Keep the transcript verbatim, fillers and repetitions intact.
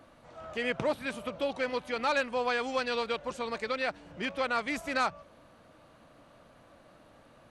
Ке ми простите што сум толку емоционален во ова јавување од овде од Пошта од Македонија, меѓутоа на вистина